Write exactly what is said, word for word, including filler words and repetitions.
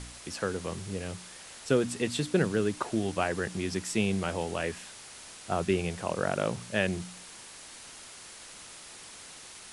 He's heard of them, you know? So it's it's just been a really cool, vibrant music scene my whole life, uh, being in Colorado. And